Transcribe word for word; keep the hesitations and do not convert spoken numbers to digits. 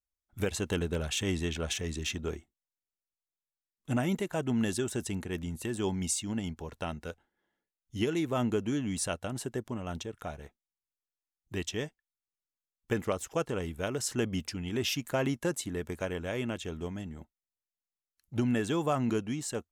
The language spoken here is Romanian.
Versetele de la șaizeci la șaizeci și doi. Înainte ca Dumnezeu să-ți încredințeze o misiune importantă, El îi va îngădui lui Satan să te pună la încercare. De ce? Pentru a-ți scoate la iveală slăbiciunile și calitățile pe care le ai în acel domeniu. Dumnezeu va îngădui să